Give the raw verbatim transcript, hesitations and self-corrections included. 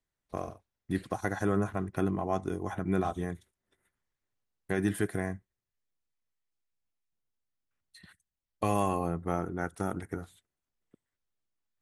فدي بتبقى حاجة حلوة إن إحنا بنتكلم مع بعض وإحنا بنلعب يعني. هي دي الفكرة يعني. آه ب- لعبتها قبل كده.